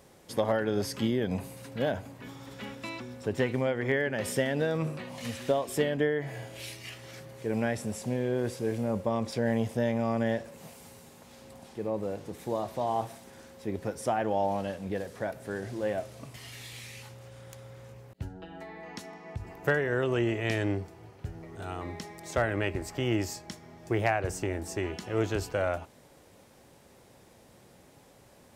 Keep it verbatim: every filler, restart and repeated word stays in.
It's the heart of the ski, and yeah. So I take them over here and I sand them with belt sander, get them nice and smooth so there's no bumps or anything on it. Get all the, the fluff off so you can put sidewall on it and get it prepped for layup. Very early in um, starting making skis, we had a C N C. It was just a